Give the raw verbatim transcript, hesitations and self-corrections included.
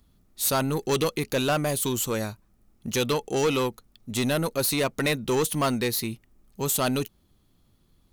ਸਾਨੂੰ ਉਦੋਂ ਇਕੱਲਾ ਮਹਿਸੂਸ ਹੋਇਆ ਜਦੋਂ ਉਹ ਲੋਕ ਜਿਨ੍ਹਾਂ ਨੂੰ ਅਸੀਂ ਆਪਣੇ ਦੋਸਤ ਮੰਨਦੇ ਸੀ, ਉਹ ਸਾਨੂੰ